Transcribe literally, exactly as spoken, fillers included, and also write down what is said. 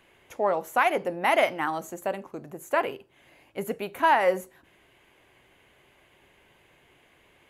editorial cited the meta-analysis that included the study? Is it because